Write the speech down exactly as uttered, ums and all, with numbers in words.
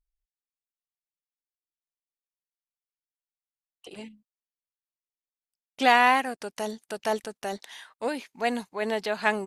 Cla claro, total, total, total. Uy, bueno, bueno, Johan,